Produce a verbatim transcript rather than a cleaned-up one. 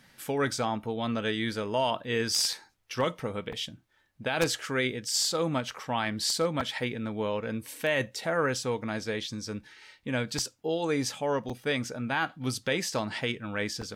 For example, one that I use a lot is drug prohibition. That has created so much crime, so much hate in the world, and fed terrorist organizations and, you know, just all these horrible things. And that was based on hate and racism.